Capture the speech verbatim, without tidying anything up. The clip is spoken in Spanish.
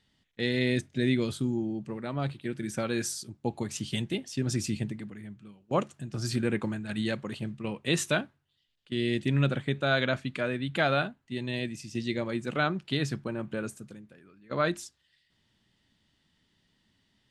Eh, le digo, su programa que quiero utilizar es un poco exigente, sí es más exigente que, por ejemplo, Word. Entonces sí le recomendaría, por ejemplo, esta, que tiene una tarjeta gráfica dedicada, tiene dieciséis gigabytes de RAM, que se pueden ampliar hasta treinta y dos gigabytes.